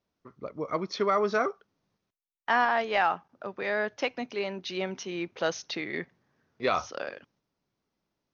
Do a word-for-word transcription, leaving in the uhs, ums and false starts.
like, what, are we two hours out? Uh, yeah, we're technically in G M T plus two. Yeah. So.